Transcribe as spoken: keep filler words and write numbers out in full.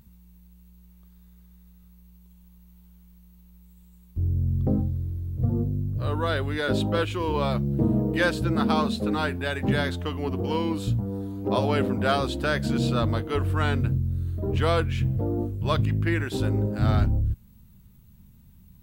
All right, we got a special uh, guest in the house tonight. Daddy Jack's Cooking with the Blues, all the way from Dallas, Texas. Uh, my good friend, Judge Lucky Peterson. Uh,